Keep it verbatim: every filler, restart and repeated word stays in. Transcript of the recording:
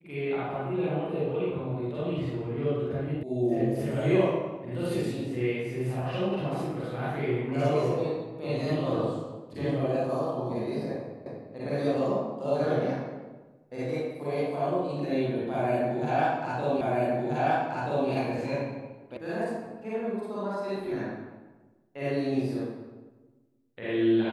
que a partir de la muerte de Wally, como que Tony se volvió totalmente, se, se perdió. Entonces sí, se, se desarrolló mucho más el personaje de un Es que se lado pe- que pelean del otro. todos. Sí. Se pelean todos, como quien dice. Él perdió todo, todo lo que tenía. Es que fue, fue algo increíble para empujar a, a Tommy, para empujar a, a Tommy a crecer. Pero ¿sabes qué me gustó más que el final? El inicio. El,